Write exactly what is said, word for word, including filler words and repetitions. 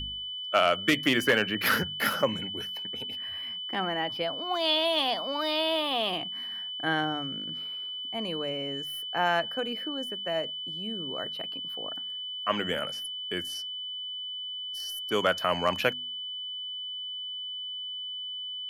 uh, big penis energy coming with me. Coming at you. Wah, wah. Um, anyways, uh, Cody, who is it that you are checking for? I'm going to be honest. It's still that time where I'm checking.